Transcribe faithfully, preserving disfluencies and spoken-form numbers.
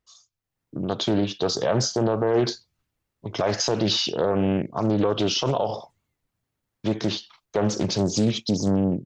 natürlich das Ernste in der Welt. Und gleichzeitig ähm, haben die Leute schon auch wirklich ganz intensiv diesen